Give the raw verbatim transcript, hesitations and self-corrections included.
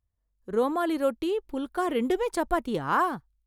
ரோமாலி ரொட்டி, புல்கா ரெண்டுமே சப்பாத்தியா?